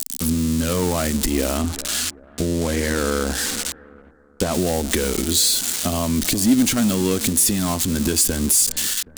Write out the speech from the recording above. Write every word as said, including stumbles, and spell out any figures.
no idea where that wall goes, because um, even trying to look and seeing off in the distance,